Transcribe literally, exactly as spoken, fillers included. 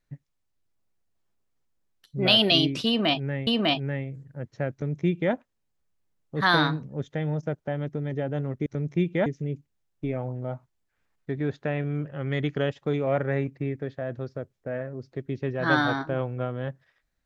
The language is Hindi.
नहीं बाकी नहीं, थी मैं, नहीं। थी मैं। नहीं, अच्छा तुम थी क्या उस टाइम? हाँ। उस टाइम हो सकता है मैं तुम्हें ज्यादा नोटिस तुम थी क्या किस नहीं किया होऊंगा, क्योंकि उस टाइम मेरी क्रश कोई और रही थी, तो शायद हो सकता है उसके पीछे ज्यादा भागता हाँ। होऊंगा मैं।